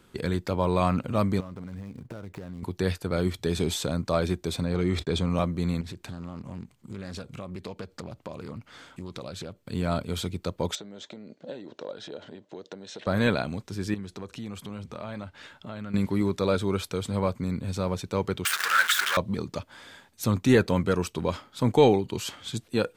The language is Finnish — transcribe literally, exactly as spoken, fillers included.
Eli tavallaan rabbilla on tämmöinen tärkeä niin kuin tehtävä yhteisöissään, tai sitten jos hän ei ole yhteisön rabbi, niin sitten hän on, on yleensä rabbit opettavat paljon juutalaisia ja jossakin tapauksessa myöskin ei-juutalaisia, riippuu, että missä päin elää, mutta siis ihmiset ovat kiinnostuneita aina, aina niin kuin juutalaisuudesta, jos ne ovat, niin he saavat sitä opetusta todennäköisesti rabbilta. Se on tietoon perustuva, se on koulutus. Ja